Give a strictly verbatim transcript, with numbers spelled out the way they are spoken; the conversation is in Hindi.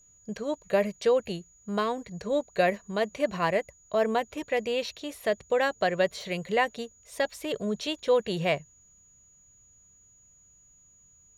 धूपगढ़ चोटी माउंट धूपगढ़ मध्य भारत और मध्य प्रदेश की सतपुड़ा पर्वत श्रृंखला की सबसे ऊँची चोटी है।